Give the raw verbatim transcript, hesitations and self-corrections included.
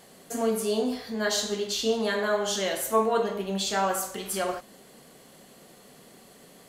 Мой день нашего лечения, она уже свободно перемещалась в пределах